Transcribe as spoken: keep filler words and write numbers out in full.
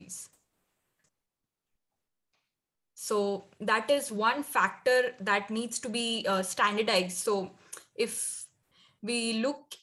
So that is one factor that needs to be uh, standardized. So if we look